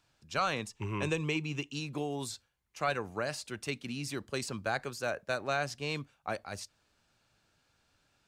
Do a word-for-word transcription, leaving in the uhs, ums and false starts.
the Giants, mm-hmm. and then maybe the Eagles try to rest or take it easy or play some backups that, that last game. I, I